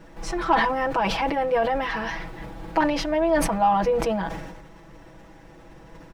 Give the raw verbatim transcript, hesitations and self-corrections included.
ฉันขอทำงานต่อแค่เดือนเดียวได้ไหมคะตอนนี้ฉันไม่มีเงินสำรองแล้วจริงๆอะ